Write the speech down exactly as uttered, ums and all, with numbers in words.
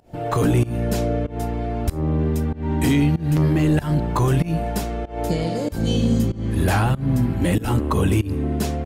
Colis, une mélancolie, la mélancolie.